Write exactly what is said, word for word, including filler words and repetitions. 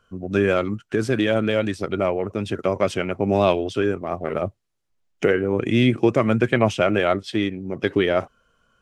El mundo ideal que sería legalizar el aborto en ciertas ocasiones como de abuso y demás, ¿verdad? Pero, y justamente que no sea legal si no te cuidas.